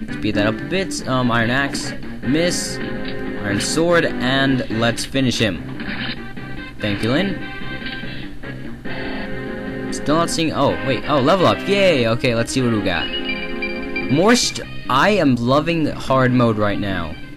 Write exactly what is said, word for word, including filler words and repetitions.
Speed that up a bit. Um, Iron Axe, miss. Iron Sword, and let's finish him. Thank you, Lyn. Still not seeing. Oh, wait. Oh, level up. Yay. Okay, let's see what we got. More. St I am loving hard mode right now.